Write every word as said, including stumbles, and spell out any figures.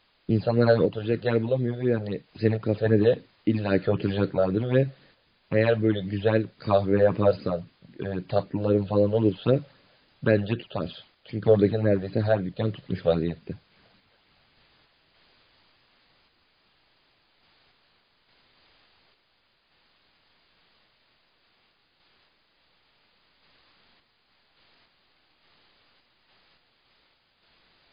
İnsanlar hani oturacak yer bulamıyor ve yani senin kafene de illaki oturacaklardır ve eğer böyle güzel kahve yaparsan, e, tatlıların falan olursa bence tutar. Çünkü oradaki neredeyse her dükkan tutmuş vaziyette.